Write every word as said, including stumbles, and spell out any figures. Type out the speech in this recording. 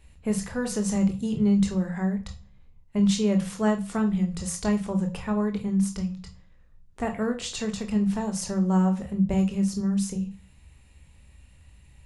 His curses had eaten into her heart, and she had fled from him to stifle the coward instinct that urged her to confess her love and beg his mercy.